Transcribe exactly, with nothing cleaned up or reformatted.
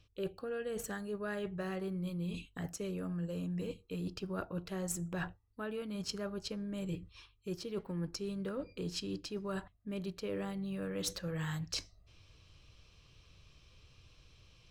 Ekkololo esangibwayo ebbaala ennene ate ey'omulembe eyitibwa Otters Bar. Waliyo n'ekirabo ky'emmere ekiri ku mutindo ekiyitibwa Mediterranean Restaurant.